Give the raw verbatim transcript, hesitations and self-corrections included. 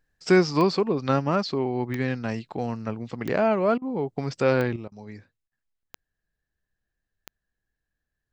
¿Ustedes dos solos nada más o viven ahí con algún familiar o algo? ¿O cómo está la movida?